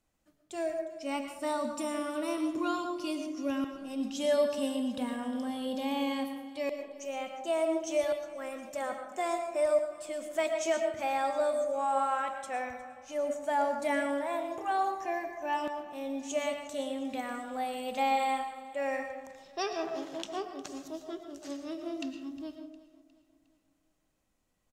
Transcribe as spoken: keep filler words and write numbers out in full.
Jack fell down and broke his ground, and Jill came down late after. Jack and Jill went up the hill to fetch a pail of water. Jill fell down and broke her crown, and Jack came down late after.